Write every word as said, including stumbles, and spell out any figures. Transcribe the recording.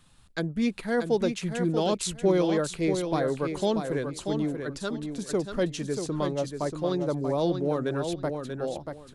And be careful and be that you careful do not spoil our case by overconfidence when you attempt to sow prejudice among us by calling them well-born and respectable.